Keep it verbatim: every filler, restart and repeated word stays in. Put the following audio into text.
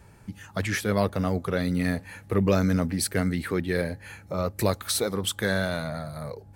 Ať už to je válka na Ukrajině, problémy na Blízkém východě, tlak z Evropské